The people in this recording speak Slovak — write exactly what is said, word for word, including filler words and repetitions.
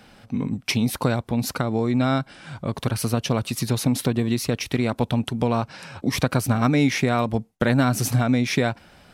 čínsko-japonská vojna, ktorá sa začala tisícosemstodeväťdesiatštyri a potom tu bola už taká známejšia alebo pre nás známejšia